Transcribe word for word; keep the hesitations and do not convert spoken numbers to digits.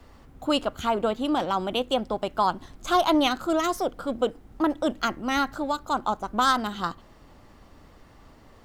คุยกับใครโดยที่เหมือนเราไม่ได้เตรียมตัวไปก่อนใช่อันนี้คือล่าสุดคือมันอึดอัดมากคือว่าก่อนออกจากบ้านนะคะ